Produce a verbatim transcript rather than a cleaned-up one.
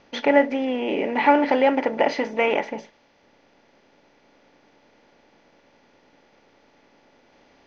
المشكلة دي نحاول نخليها ما تبدأش ازاي اساسا.